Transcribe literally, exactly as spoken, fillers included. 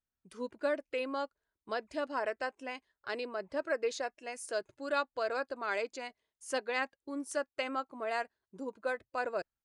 धूपगढ तेमक, मध्य भारतांतलें आनी मध्य प्रदेशांतलें सतपुरा पर्वतमाळेचें सगळ्यांत ऊंच तेमक म्हळ्यार धूपगढ पर्वत.